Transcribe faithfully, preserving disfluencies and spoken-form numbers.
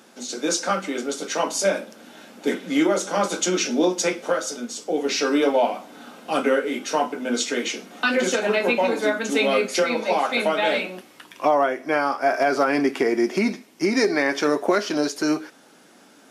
to this country, as Mister Trump said, the U S Constitution will take precedence over Sharia law under a Trump administration. Understood, and I think he was referencing to, uh, the extreme, Clark, extreme vetting. All right, now, as I indicated, he he didn't answer a question as to